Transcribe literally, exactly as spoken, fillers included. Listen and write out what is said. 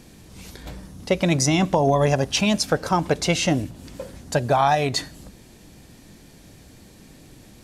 Take an example where we have a chance for competition to guide